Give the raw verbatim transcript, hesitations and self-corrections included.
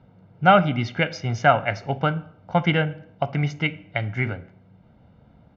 Now he describes himself as open, confident, optimistic, and driven.